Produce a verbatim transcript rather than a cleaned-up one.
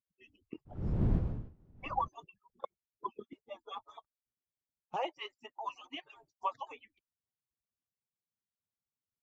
Mais aujourd'hui, aujourd'hui, c'est pas. Ouais, c'est c'est aujourd'hui, mais de toute façon, il